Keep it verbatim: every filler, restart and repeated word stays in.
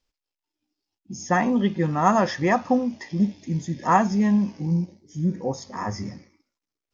Sein regionaler Schwerpunkt liegt in Südasien und Südostasien.